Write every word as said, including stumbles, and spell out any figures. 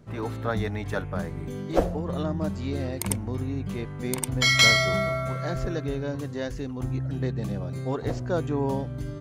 कि उस तरह ये नहीं चल पाएगी। एक और अलामत ये है कि मुर्गी के पेट में दर्द होगा और ऐसे लगेगा कि जैसे मुर्गी अंडे देने वाली, और इसका जो